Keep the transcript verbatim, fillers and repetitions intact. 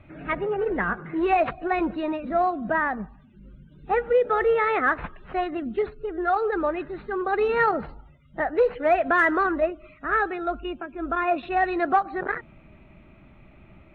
Having any luck? Yes, plenty, and it's all bad. Everybody I ask say they've just given all the money to somebody else. At this rate, by Monday, I'll be lucky if I can buy a share in a box of that.